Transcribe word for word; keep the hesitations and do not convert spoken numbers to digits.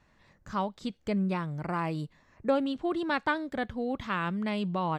เขาคิดกันอย่างไรโดยมีผู้ที่มาตั้งกระทู้ถามในบอร์ด